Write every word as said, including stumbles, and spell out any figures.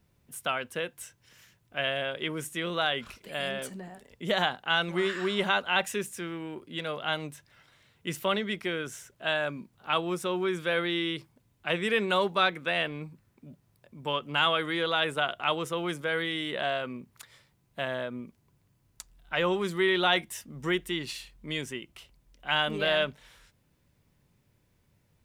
started. Uh, it was still like the uh, internet. Yeah, and wow. we, we had access to, you know, and it's funny because um, I was always very, I didn't know back then, but now I realize that I was always very, um, um, I always really liked British music. And yeah. um,